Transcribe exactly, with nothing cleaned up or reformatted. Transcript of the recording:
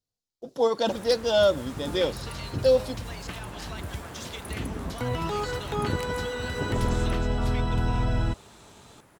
o porco era vegano, entendeu? Então eu fico...